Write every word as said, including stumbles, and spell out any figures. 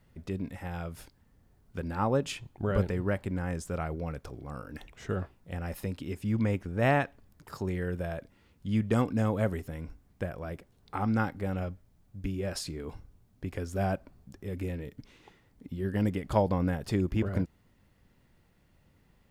didn't have the knowledge, right. but they recognized that I wanted to learn. Sure. And I think if you make that clear, that you don't know everything, that like, I'm not going to B S you, because that, again, it, you're going to get called on that too. People right. can